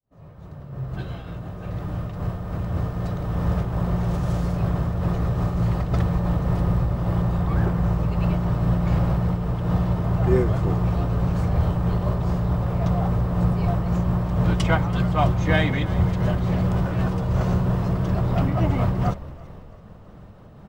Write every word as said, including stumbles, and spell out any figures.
Beautiful. The track to top shaving.